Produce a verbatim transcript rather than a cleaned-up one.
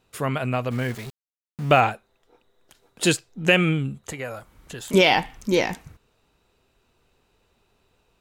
from another movie. But just them together. Just Yeah, yeah.